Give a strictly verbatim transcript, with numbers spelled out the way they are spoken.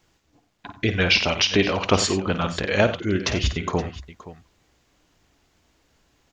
In der Stadt steht auch das sogenannte Erdöl-Technikum.